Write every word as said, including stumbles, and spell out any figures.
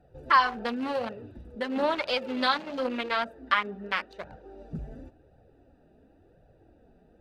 Have the moon. The moon is non-luminous and natural.